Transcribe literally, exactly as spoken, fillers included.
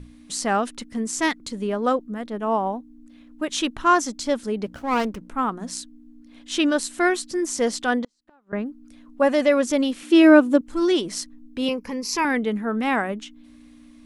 herself to consent to the elopement at all, which she positively declined to promise, she must first insist on discovering whether there was any fear of the police being concerned in her marriage,